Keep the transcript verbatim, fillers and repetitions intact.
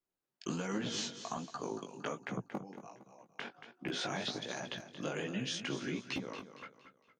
Larry's uncle, Doctor Paul Abbott, decides that Larry needs to be cured.